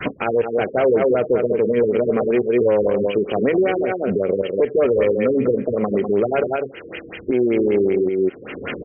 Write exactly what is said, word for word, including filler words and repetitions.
ha destacado el trato que ha tenido el Real Madrid con su familia, de respeto, de no intentar manipular y